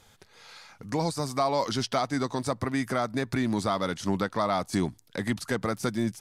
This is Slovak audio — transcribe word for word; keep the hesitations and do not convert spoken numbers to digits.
Dlho sa zdalo, že štáty dokonca prvýkrát nepríjmu záverečnú deklaráciu. Egyptské predsedníctvo